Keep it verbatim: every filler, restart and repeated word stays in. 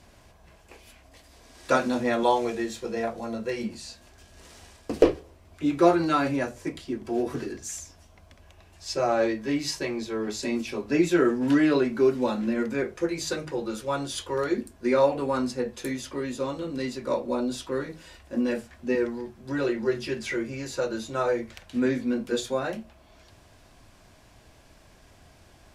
Don't know how long it is without one of these. You've got to know how thick your board is. So these things are essential. These are a really good one. They're very, pretty simple. There's one screw. The older ones had two screws on them. These have got one screw, and they're, they're really rigid through here, so there's no movement this way.